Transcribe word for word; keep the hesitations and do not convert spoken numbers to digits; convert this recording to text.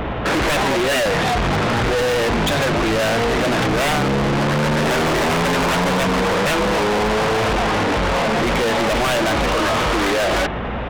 facilidades, de mucha seguridad en la ciudad, y que sigamos adelante con las actividades.